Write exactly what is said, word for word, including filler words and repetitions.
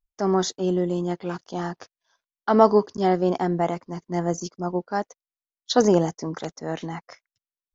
elektromos élőlények lakják, a maguk nyelvén embereknek nevezik magukat, s az életünkre törnek.